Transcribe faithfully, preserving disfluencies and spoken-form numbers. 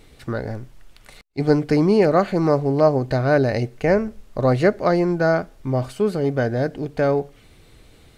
etmagan. Ibn Taymiyya rahimahullahu ta'ala aytgan, Rajab oyida maxsus ibodat o'tav